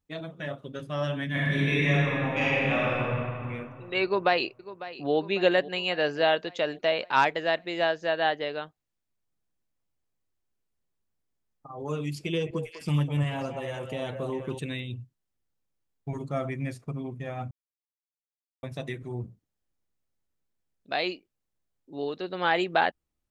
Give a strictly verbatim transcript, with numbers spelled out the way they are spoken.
क्या लगता है आपको, दस हजार महीना ठीक है या हो गया? देखो भाई, वो भी गलत नहीं है, दस हजार तो चलता है, आठ हजार पे ज्यादा से ज्यादा आ जाएगा। हाँ, वो इसके लिए कुछ समझ में नहीं आ रहा था यार, क्या करूँ कुछ नहीं। फूड का बिजनेस करूँ क्या, कौन सा देखूँ? भाई वो तो तुम्हारी बात